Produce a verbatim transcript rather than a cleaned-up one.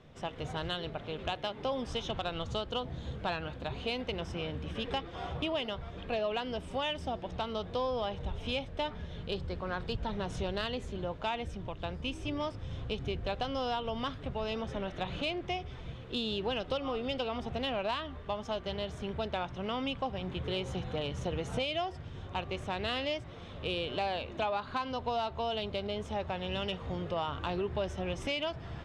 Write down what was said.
Es artesanal en Parque del Plata, todo un sello para nosotros, para nuestra gente, nos identifica. Y bueno, redoblando esfuerzos, apostando todo a esta fiesta, este, con artistas nacionales y locales importantísimos, este, tratando de dar lo más que podemos a nuestra gente. Y bueno, todo el movimiento que vamos a tener, ¿verdad? Vamos a tener cincuenta gastronómicos, veintitrés este, cerveceros, artesanales, eh, la, trabajando codo a codo la Intendencia de Canelones junto a, al grupo de cerveceros.